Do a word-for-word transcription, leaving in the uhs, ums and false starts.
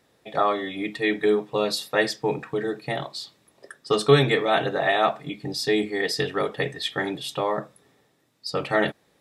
all your YouTube, Google plus, Facebook, and Twitter accounts. So let's go ahead and get right into the app. You can see here it says rotate the screen to start. So turn it